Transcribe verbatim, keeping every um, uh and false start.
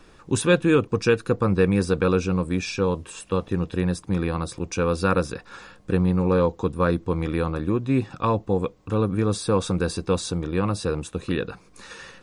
U svetu je od početka pandemije zabeleženo više od sto trinaest miliona slučajeva zaraze. Preminulo je oko dva i po miliona ljudi, a oporavilo se osamdeset osam miliona sedamsto hiljada.